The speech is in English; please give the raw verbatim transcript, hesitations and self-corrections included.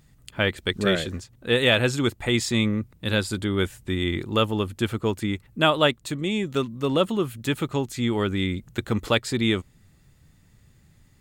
high expectations. Right. Yeah, it has to do with pacing. It has to do with the level of difficulty. Now, like, to me, the the level of difficulty or the, the complexity of